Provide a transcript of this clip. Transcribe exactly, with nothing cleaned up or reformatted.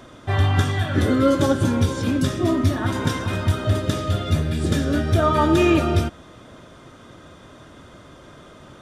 그곳을 짚으면 수동이